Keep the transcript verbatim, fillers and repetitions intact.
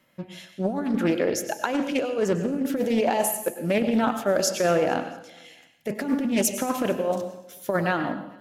warned readers the I P O is a boon for the U S, but maybe not for Australia. The company is profitable for now.